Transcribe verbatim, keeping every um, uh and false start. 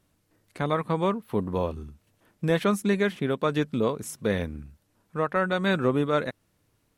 খেলার খবর football. Nations লিগের শিরোপা জিতল স্পেন। রটারডামে রবিবার